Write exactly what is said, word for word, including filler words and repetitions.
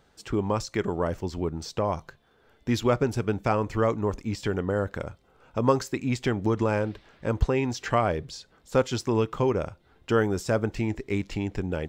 to a musket or rifle's wooden stock. These weapons have been found throughout northeastern America, amongst the eastern woodland and plains tribes, such as the Lakota, during the seventeenth, eighteenth, and nineteenth